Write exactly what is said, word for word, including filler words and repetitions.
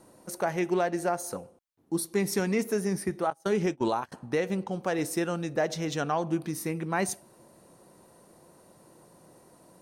com a regularização. Os pensionistas em situação irregular devem comparecer à unidade regional do IPSENG mais